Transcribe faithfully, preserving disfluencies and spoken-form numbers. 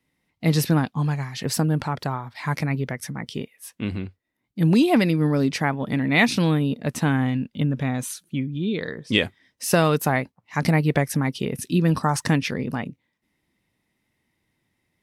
and just being like, oh my gosh, if something popped off, how can I get back to my kids? Mm-hmm. And we haven't even really traveled internationally a ton in the past few years. Yeah. So it's like, how can I get back to my kids? Even cross country, like